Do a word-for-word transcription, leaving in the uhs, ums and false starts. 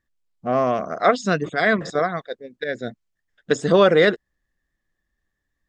اه ارسنال دفاعيا بصراحه كانت ممتازه. بس هو الريال